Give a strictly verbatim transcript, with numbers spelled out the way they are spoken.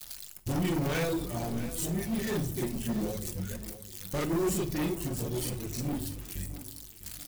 doing well. Um, so we really thank you, Lord, for that. But we also thank you for this opportunity.